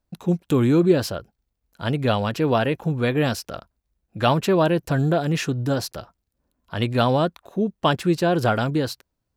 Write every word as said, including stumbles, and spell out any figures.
खूब तळयोबी आसात. आनी गांवाचें वारें खूब वेगळें आसता. गांवचें वारें थंड आनी शुध्द आसता. आनी गांवांत खूब पांचवीचार झाडांबी आसतात.